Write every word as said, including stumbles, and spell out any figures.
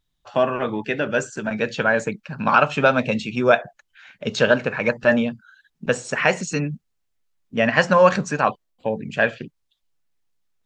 اتفرج وكده، بس ما جاتش معايا سكه، ما اعرفش بقى، ما كانش فيه وقت، اتشغلت في حاجات تانية. بس حاسس ان، يعني حاسس ان هو واخد صيت على الفاضي، مش عارف ليه.